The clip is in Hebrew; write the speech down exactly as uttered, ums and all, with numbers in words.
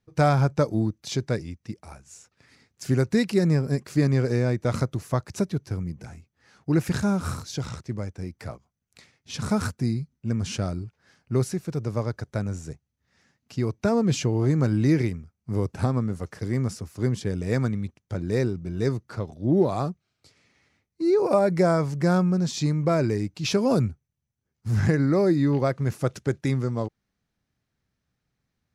אותה הטעות שטעיתי אז. תפילתי כפי הנראה הייתה חטופה קצת יותר מדי, ולפיכך שכחתי בה את העיקר. שכחתי, למשל, להוסיף את הדבר הקטן הזה. כי אותם המשוררים הליריים ואותם המבקרים הסופרים שאליהם אני מתפלל בלב קרוע, יהיו אגב גם אנשים בעלי כישרון, ולא יהיו רק מפטפטים ומראים.